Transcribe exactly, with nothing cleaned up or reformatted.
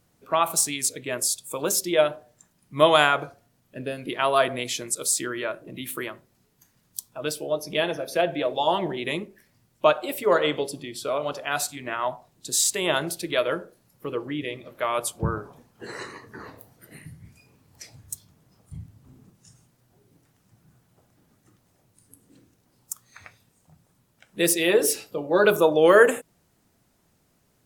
prophecies against Philistia, Moab, and then the allied nations of Syria and Ephraim. Now this will once again, as I've said, be a long reading, but if you are able to do so, I want to ask you now to stand together for the reading of God's word. This is the word of the Lord.